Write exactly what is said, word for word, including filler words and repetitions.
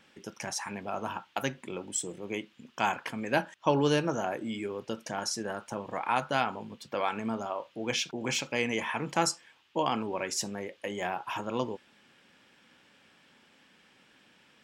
dadkaas xanibaadaha adag lagu soo rogay qaar kamid ah howlwadeenada iyo dadka sida tabarucaada ama mutadawacnimada uga uga shaqeynaya xaruntaas oo aan wareysanay ayaa hadaladu